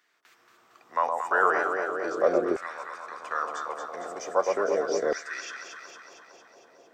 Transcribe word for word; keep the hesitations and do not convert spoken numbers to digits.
Mount Frere is underdeveloped in terms of infrastructure and